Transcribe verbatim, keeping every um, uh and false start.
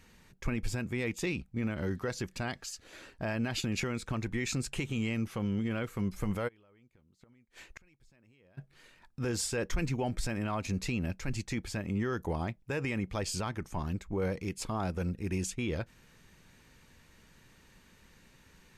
twenty percent V A T, you know, aggressive tax, uh, national insurance contributions kicking in from, you know, from, from very low incomes. So, I mean, twenty percent here. There's uh, twenty-one percent in Argentina, twenty-two percent in Uruguay. They're the only places I could find where it's higher than it is here.